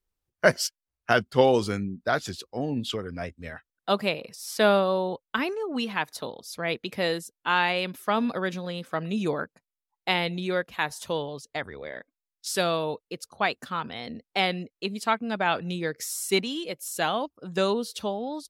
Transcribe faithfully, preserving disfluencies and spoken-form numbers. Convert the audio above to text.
have tolls, and that's its own sort of nightmare. Okay, so I knew we have tolls, right? Because I am from originally from New York, and New York has tolls everywhere. So it's quite common. And if you're talking about New York City itself, those tolls